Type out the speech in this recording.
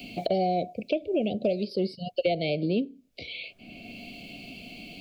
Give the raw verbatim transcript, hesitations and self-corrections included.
Uh, purtroppo non ho ancora visto Il Signore degli Anelli.